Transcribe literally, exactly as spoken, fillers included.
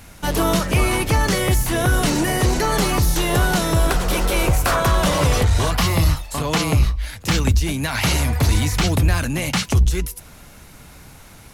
이겨낼 수 있는 건 it's you. Kick started. Walking 소리 들리지 나 him please 모두 나를 내쫓지